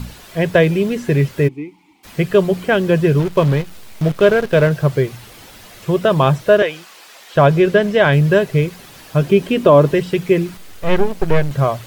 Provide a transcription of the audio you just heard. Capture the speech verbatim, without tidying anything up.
ऐं तइलीमी सिरिश्ते जे हिक मुख्य अंग जे रूप में मुक़रर करणु खपे, छो त मास्तर ई शागिर्दनि जे आईंदह खे हक़ीक़ी तौर ते शिकिल ऐं रूप ॾियनि था।